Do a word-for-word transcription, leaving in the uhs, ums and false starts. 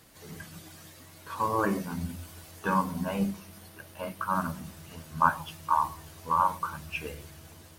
Tourism dominates the economy in much of Lao Country.